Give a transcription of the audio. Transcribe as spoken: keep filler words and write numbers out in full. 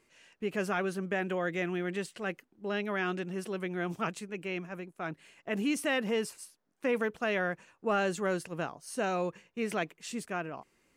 because I was in Bend, Oregon. We were just like laying around in his living room watching the game, having fun. And he said his favorite player was Rose Lavelle. So he's like, she's got it all.